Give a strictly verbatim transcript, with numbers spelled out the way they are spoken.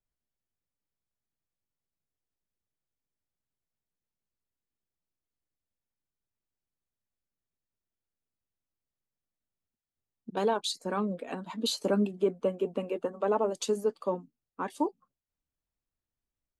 بلعب شطرنج، انا بحب الشطرنج جدا جدا جدا، وبلعب على تشيز دوت كوم. عارفه؟